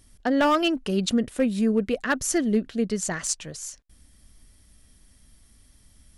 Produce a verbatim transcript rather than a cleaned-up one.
A long engagement for you would be absolutely disastrous.